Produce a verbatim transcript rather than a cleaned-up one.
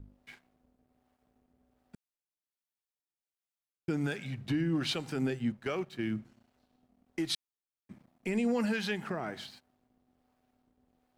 something that you do or something that you go to. It's anyone who's in Christ